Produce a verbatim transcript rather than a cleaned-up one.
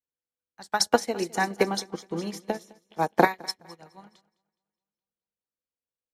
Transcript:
Es va especialitzar en temes costumistes, retrats, bodegons i arquitectura.